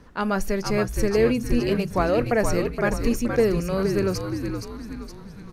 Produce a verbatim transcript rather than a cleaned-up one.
a MasterChef Celebrity en Ecuador para ser partícipe de uno de los